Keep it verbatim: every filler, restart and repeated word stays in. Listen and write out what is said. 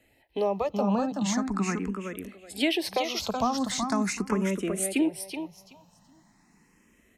Но об этом, Но мы, об этом еще, мы поговорим. еще поговорим. Здесь же скажу, Здесь что Павлов считал, что понятие инстинкт